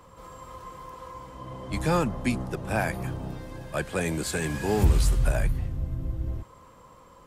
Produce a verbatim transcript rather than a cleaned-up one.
You can't beat the pack by playing the same ball as the pack.